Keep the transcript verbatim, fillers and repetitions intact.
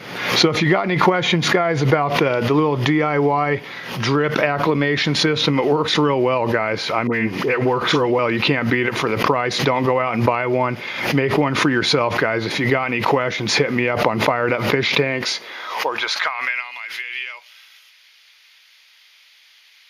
So if you got any questions, guys, about the, the little D I Y drip acclimation system, it works real well, guys. I mean, it works real well. You can't beat it for the price. Don't go out and buy one. Make one for yourself, guys. If you got any questions, hit me up on Fired Up Fish Tanks or just comment on my video.